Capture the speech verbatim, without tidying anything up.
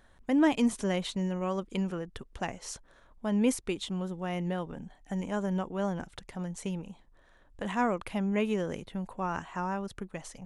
When my installation in the role of invalid took place, one Miss Beecham was away in Melbourne, and the other not well enough to come and see me, but Harold came regularly to inquire how I was progressing.